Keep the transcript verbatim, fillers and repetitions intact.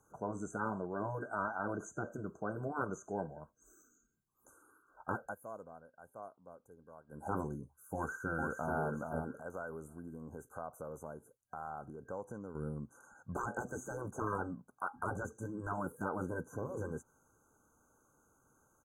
close this out on the road, I, I would expect him to play more and to score more. I, I thought about it. I thought about taking Brogdon heavily, for sure. Um, and as I was reading his props, I was like, ah, the adult in the room. But at the same time, I, I just didn't know if that was going to change in this.